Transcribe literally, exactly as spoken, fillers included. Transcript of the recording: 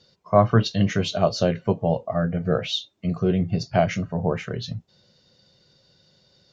Crawford's interests outside football are diverse, including his passion for horse racing.